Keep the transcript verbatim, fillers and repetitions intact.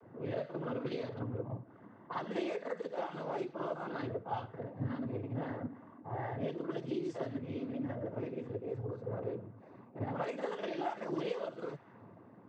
ஏற்றமுடைய சம்பவம் அந்த ஏற்றத்துக்கான வாய்ப்பாக தான் நான் இதை பார்க்குறேன். நேற்று கூட ஜிவி சார் அந்த தொலைபேசியில் பேச சொல்றாரு, வலைத்தளங்கள் எல்லாமே ஒரே வந்து